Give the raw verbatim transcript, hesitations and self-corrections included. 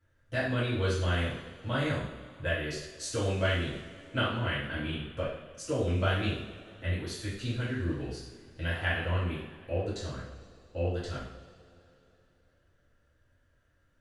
That money was my own. My own. That is, stolen by me. Not mine, I mean, but stolen by me. And it was fifteen hundred rubles, and I had it on me all the time. All the time.